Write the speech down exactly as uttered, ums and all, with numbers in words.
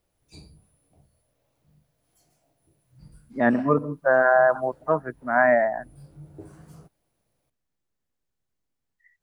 يعني برضه انت متفق معايا يعني.